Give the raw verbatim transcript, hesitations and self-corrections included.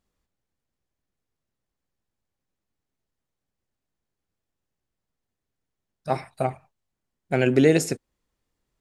صح صح. انا البلاي ليست